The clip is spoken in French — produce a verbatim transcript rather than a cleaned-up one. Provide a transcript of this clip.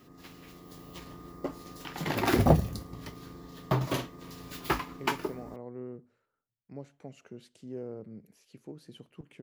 Exactement. Alors le moi je pense que ce qui, hem, ce qu'il faut, c'est surtout que